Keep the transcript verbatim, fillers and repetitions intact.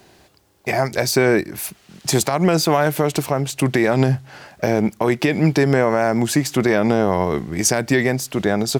Ja, altså til at starte med, så var jeg først og fremmest studerende, og igennem det med at være musikstuderende og især dirigentstuderende, så